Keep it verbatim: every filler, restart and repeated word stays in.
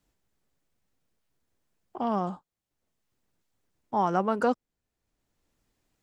อ๋ออ๋อแล้วมันก็